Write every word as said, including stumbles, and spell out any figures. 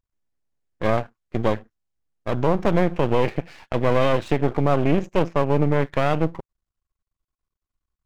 É, que daí. É bom também, pô. Daí a galera chega com uma lista, só vou no mercado,